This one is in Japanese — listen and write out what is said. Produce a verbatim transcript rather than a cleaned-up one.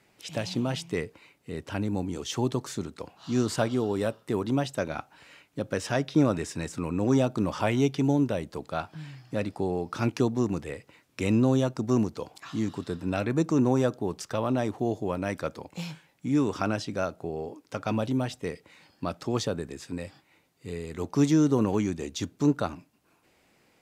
浸しまして、えー、種もみを消毒するという作業をやっておりましたが、やっぱり最近はですね、その農薬の廃液問題とか、うん、やはりこう環境ブームで減農薬ブームということで、なるべく農薬を使わない方法はないかという話がこう高まりまして、まあ、当社でですね、えー、ろくじゅうどのお湯でじゅっぷんかん